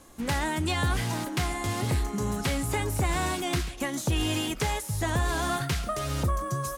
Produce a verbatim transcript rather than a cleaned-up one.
나녀 모든 상상은 현실이 됐어.